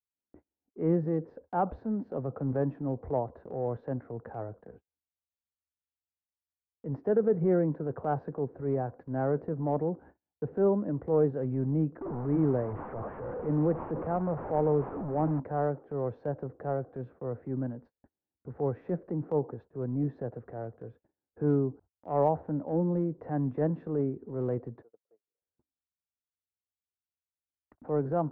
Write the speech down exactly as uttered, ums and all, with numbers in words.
is its absence of a conventional plot or central characters. Instead of adhering to the classical three-act narrative model, the film employs a unique relay structure in which the camera follows one character or set of characters for a few minutes before shifting focus to a new set of characters who are often only tangentially related to the previous. For example,